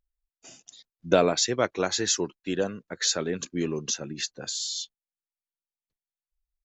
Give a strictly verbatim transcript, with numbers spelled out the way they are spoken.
De la seva classe sortiren excel·lents violoncel·listes.